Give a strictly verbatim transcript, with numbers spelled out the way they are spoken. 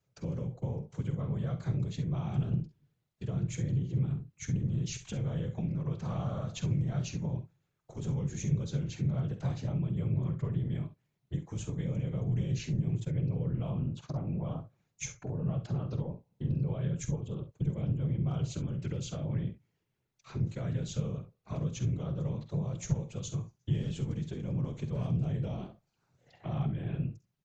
더럽고 부족하고 약한 것이 많은 이러한 죄인이지만 주님이 십자가의 공로로 다 정리하시고 구속을 주신 것을 생각할 때 다시 한번 영광을 돌리며 이 구속의 은혜가 우리의 심령 속에 놀라운 사랑과 축복으로 나타나도록 인도하여 주옵소서. 부족한 종이 말씀을 들었사오니 함께하여서 바로 증거하도록 도와주옵소서. 예수 그리스도 이름으로 기도합나이다. 아멘.